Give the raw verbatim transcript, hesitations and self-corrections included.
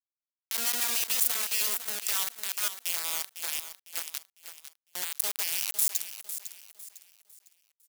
And then there may be somebody who can be all, you know, you know, you know, you know, it's okay, it's okay, it's okay.